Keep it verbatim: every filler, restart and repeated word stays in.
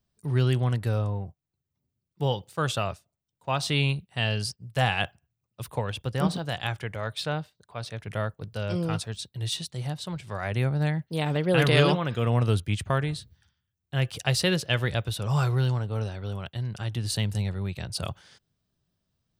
really want to go, well, first off, Quasi has that, of course, but they also have that After Dark stuff, the Quasi After Dark with the mm. concerts, and it's just, they have so much variety over there. Yeah, they really and do. I really want to go to one of those beach parties, and I, I say this every episode, oh, I really want to go to that, I really want to, and I do the same thing every weekend, so